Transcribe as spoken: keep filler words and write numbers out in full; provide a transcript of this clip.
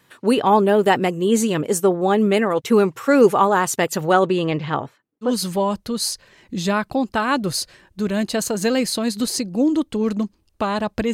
We all know that magnesium is the one mineral to improve all aspects of well-being and health. Os votos já contados durante essas eleições do segundo turno para a presidência.